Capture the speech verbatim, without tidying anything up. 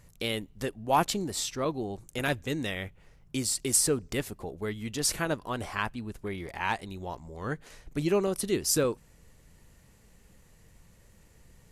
And that watching the struggle, and I've been there, is is so difficult, where you're just kind of unhappy with where you're at and you want more, but you don't know what to do. So